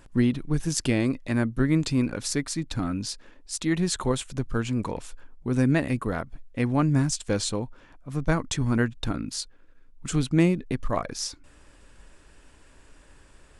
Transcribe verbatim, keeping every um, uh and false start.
Reid, with his gang and a brigantine of sixty tons, steered his course for the Persian Gulf, where they met a grab, a one-mast vessel of about two hundred tons, which was made a prize.